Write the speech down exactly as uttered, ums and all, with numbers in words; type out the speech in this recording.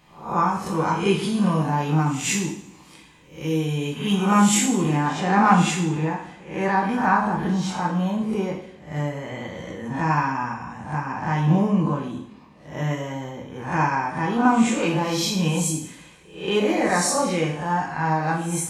あとは駅のないマンシュe quindi Manciuria, cioè la Manciuria era abitata principalmente eh, da, da, dai mongoli, eh, da, dai Manciu e dai cinesi ed era soggetta all'amministrazione